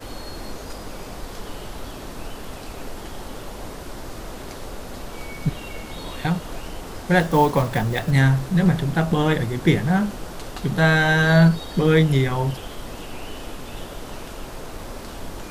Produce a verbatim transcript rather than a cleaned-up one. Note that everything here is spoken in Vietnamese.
Với lại tôi còn cảm nhận nha, nếu mà chúng ta bơi ở dưới biển á, chúng ta bơi nhiều